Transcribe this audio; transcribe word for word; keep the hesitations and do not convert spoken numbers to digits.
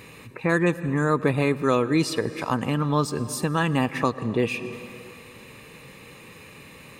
Comparative neurobehavioral research on animals in semi-natural conditions.